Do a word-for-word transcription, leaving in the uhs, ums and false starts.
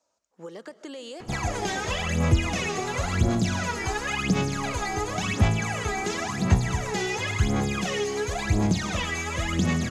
உலகத்திலேயே